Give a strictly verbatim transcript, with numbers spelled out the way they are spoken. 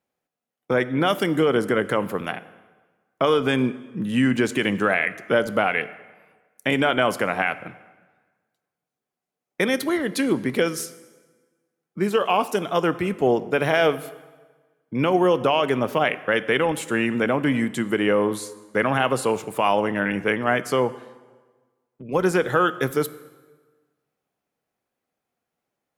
Like, nothing good is going to come from that. Other than you just getting dragged. That's about it. Ain't nothing else going to happen. And it's weird, too, because these are often other people that have no real dog in the fight, right? They don't stream. They don't do YouTube videos. They don't have a social following or anything, right? So what does it hurt if this